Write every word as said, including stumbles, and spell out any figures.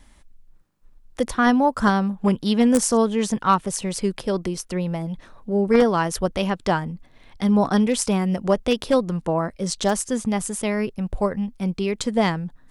The time will come when even the soldiers and officers who killed these three men will realize what they have done, and will understand that what they killed them for is just as necessary, important, and dear to them